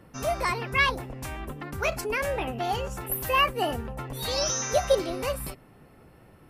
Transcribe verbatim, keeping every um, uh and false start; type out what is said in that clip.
You got it right. Which number is seven? See, you can do this.